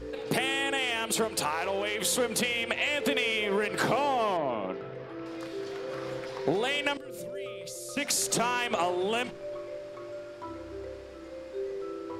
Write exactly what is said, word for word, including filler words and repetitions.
Pan Ams from Tidal Wave Swim Team, Anthony Rincon. Lane number three, six-time Olympic.